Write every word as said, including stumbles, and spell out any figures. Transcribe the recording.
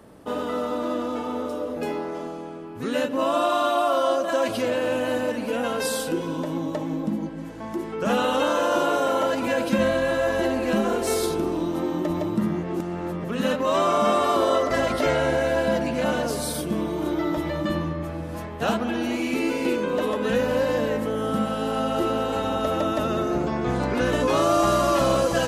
Βλέπω τα χέρια σου, τα άγια χέρια σου, βλέπω τα χέρια σου, τα πληγωμένα. Βλέπω τα